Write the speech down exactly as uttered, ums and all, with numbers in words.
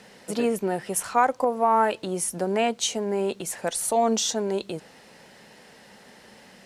З різних, із Харкова, із Донеччини, із Херсонщини.